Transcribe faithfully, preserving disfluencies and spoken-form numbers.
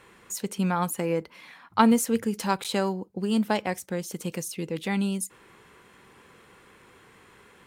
It's Fatima Al Sayed. On this weekly talk show, we invite experts to take us through their journeys